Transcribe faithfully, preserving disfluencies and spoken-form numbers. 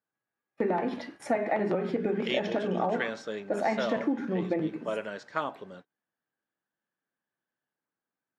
Vielleicht zeigt eine solche Berichterstattung auch, dass ein Statut notwendig ist.